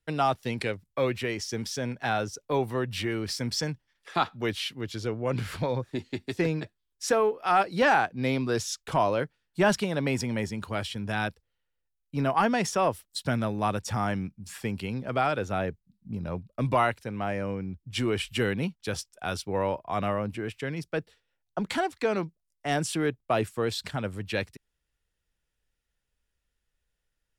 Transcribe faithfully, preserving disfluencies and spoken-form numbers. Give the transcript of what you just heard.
not think of O J Simpson as Overdue Simpson, ha. which which is a wonderful thing. So, uh, yeah, nameless caller, you're asking an amazing, amazing question that, you know, I myself spend a lot of time thinking about as I, you know, embarked on my own Jewish journey, just as we're all on our own Jewish journeys. But I'm kind of going to answer it by first kind of rejecting